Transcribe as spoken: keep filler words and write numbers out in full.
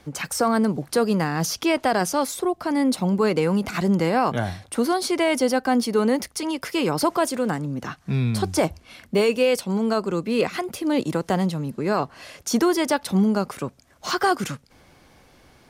작성하는 목적이나 시기에 따라서 수록하는 정보의 내용이 다른데요. 네. 조선시대에 제작한 지도는 특징이 크게 여섯 가지로 나뉩니다. 음. 첫째, 네 개의 전문가 그룹이 한 팀을 이뤘다는 점이고요. 지도 제작 전문가 그룹, 화가 그룹.